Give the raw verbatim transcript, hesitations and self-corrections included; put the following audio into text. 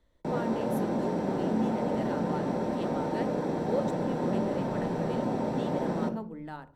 பாண்டே சிந்து ஒரு இந்தி நடிகர் ஆவார். முக்கியமாக போஜ்புரி மொழி திரைப்படங்களில் தீவிரமாக உள்ளார்.